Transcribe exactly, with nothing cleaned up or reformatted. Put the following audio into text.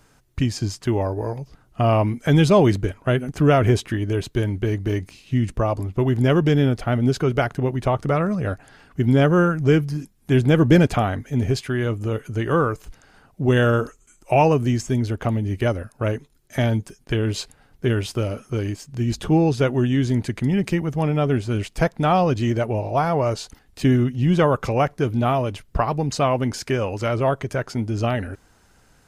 pieces to our world. Um, and there's always been, right? Throughout history, there's been big, big, huge problems. But we've never been in a time, and this goes back to what we talked about earlier. We've never lived, there's never been a time in the history of the, the earth where all of these things are coming together, right? And there's there's the, the these tools that we're using to communicate with one another. There's technology that will allow us to use our collective knowledge, problem-solving skills as architects and designers